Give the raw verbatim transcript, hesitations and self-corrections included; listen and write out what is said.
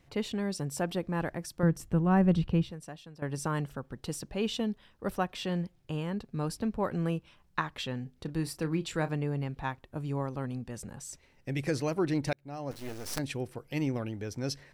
practitioners and subject matter experts, the live education sessions are designed for participation, reflection, and, most importantly, action to boost the reach, revenue, and impact of your learning business. And because leveraging technology is essential for any learning business,